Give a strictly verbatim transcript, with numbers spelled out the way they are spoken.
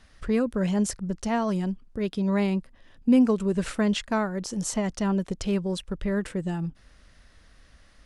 Preobrazhensk battalion, breaking rank, mingled with the French guards and sat down at the tables prepared for them.